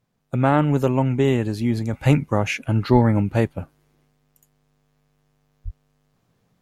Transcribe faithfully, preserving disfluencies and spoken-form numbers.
A man with a long beard is using a paintbrush and drawing on paper.